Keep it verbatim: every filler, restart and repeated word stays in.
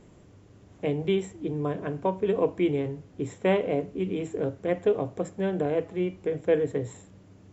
and this in my unpopular opinion is fair and it is a matter of personal dietary preferences